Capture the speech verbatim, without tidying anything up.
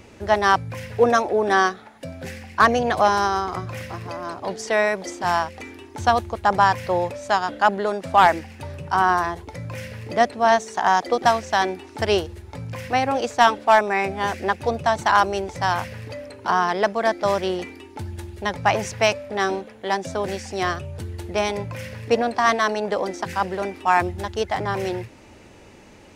Ganap, unang-una, aming uh, uh, observe sa South Cotabato sa Cablon Farm. Uh, that was uh, two thousand three. Mayroong isang farmer na nagpunta sa amin sa uh, laboratory, nagpa-inspect ng lansones niya. Then, pinuntahan namin doon sa Cablon Farm. Nakita namin